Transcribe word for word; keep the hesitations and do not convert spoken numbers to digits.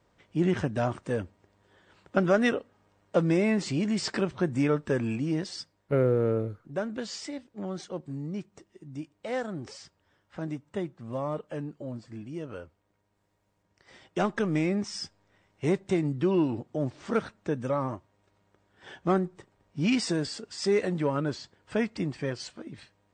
hierdie gedagte. Want wanneer 'n mens hierdie skrifgedeelte lees, uh. dan besef ons opnuut die erns van die tyd waarin ons lewe. Elke mens het ten doel om vrug te dra. Want Jesus sê in Johannes vyftien vers vyf,